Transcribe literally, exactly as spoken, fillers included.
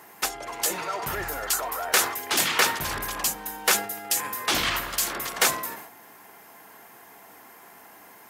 No prisoners, comrade.